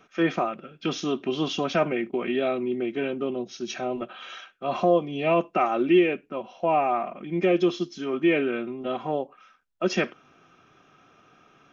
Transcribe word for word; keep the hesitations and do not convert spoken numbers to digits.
非法的，就是不是说像美国一样，你每个人都能持枪的。然后你要打猎的话，应该就是只有猎人，然后而且